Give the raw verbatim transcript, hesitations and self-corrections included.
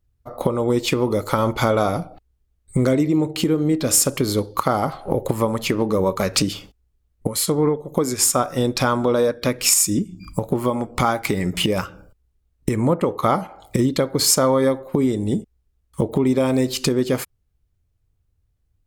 kkono w'ekibuga Kampala nga liri mu kilomita ssatu zokka okuva mu kibuga wakati. Osobola okukozesa entambula ya takisi okuva mu paaka empya. Emmotoka eyita ku ssaawa ya Queen okuliraana ekitebe kya